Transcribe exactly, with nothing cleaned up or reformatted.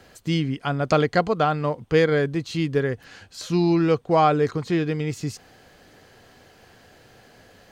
estivi a Natale e Capodanno per decidere sul quale il Consiglio dei Ministri